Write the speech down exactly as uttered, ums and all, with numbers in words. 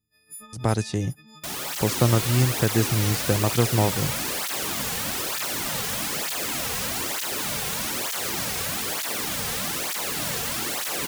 bardziej. Postanowiłem wtedy zmienić temat rozmowy.